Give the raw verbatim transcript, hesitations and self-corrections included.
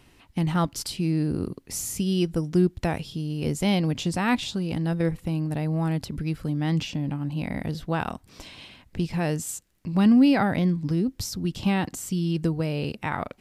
and helped to see the loop that he is in, which is actually another thing that I wanted to briefly mention on here as well. Because when we are in loops, we can't see the way out.